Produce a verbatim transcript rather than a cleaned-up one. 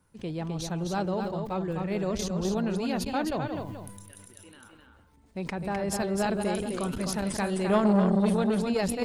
Que ya hemos saludado con Pablo Herreros. Muy buenos días, Pablo. Encantada de saludarte. Y con César Calderón. Muy buenos días, César.